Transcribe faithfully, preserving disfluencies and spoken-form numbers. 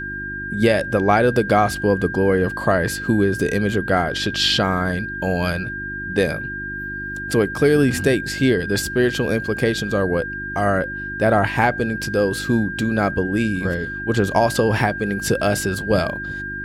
Yet the light of the gospel of the glory of Christ, who is the image of God, should shine on them. So it clearly states here the spiritual implications are what are that are happening to those who do not believe, right. which is also happening to us as well.